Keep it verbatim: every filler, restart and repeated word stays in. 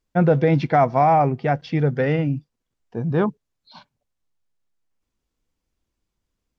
anda bem de cavalo, que atira bem, entendeu?